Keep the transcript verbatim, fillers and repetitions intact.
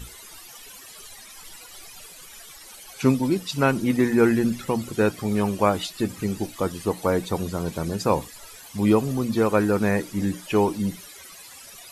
중국이 지난 일일 열린 트럼프 대통령과 시진핑 국가주석과의 정상회담에서 무역 문제와 관련해 일조